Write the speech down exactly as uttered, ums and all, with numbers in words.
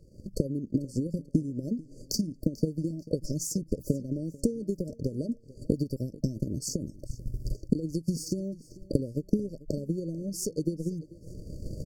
comme une mesure inhumaine qui contrevient aux principes fondamentaux des droits de l'homme et du droit international. L'exécution et le recours à la violence et débris